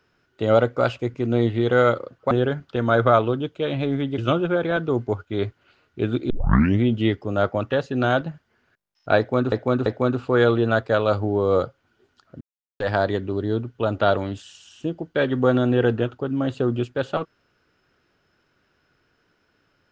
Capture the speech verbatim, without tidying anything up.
Tem hora que eu acho que aqui no Envira tem mais valor do que a reivindicação do vereador, porque eles reivindicam, não acontece nada. Aí quando, aí quando, aí quando foi ali naquela rua Serraria do Rildo, plantaram uns cinco pés de bananeira dentro, quando amanheceu o dia, o pessoal